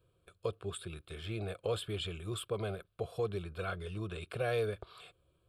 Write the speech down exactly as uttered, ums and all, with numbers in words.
otpustili težine, osvježili uspomene, pohodili drage ljude i krajeve